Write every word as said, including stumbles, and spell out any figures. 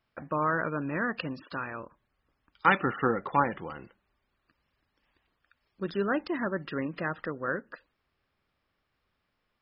bar of American style. I prefer a quiet one. Would you like to have a drink after work?